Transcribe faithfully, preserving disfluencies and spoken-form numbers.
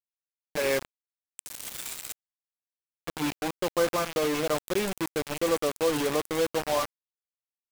Eh, el punto fue cuando dijeron brindis, todo el mundo lo tocó y yo lo tuve como